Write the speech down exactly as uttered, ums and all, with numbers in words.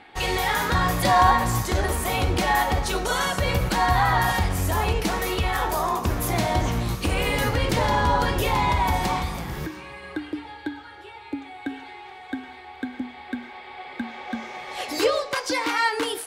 You thought you had me